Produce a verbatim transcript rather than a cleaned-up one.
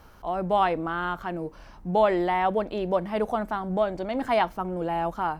อ๋อบ่อยมากค่ะหนูบ่นแล้วบ่นอีกบ่นให้ทุกคนฟังบ่นจนไม่มีใครอยากฟังหนูแล้วค่ะ